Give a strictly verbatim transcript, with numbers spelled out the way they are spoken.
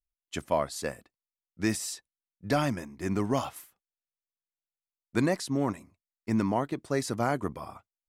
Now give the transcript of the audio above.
Jafar said. "This diamond in the rough." The next morning, in the marketplace of Agrabah,